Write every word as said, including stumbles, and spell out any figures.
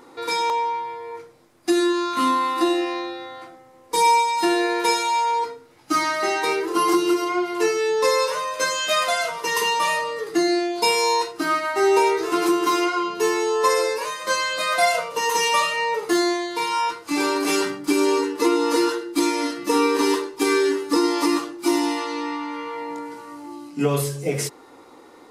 Los ex